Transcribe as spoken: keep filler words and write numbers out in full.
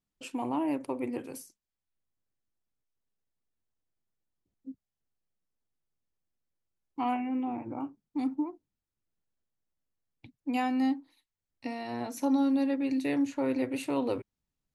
çalışmalar yapabiliriz. Aynen öyle. Hı hı. Yani e, sana önerebileceğim şöyle bir şey olabilir.